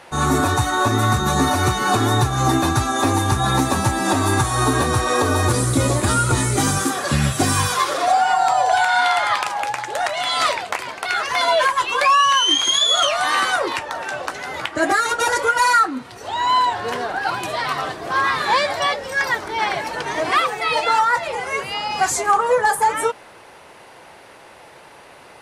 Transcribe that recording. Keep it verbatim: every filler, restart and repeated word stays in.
שיעורים לעשות זום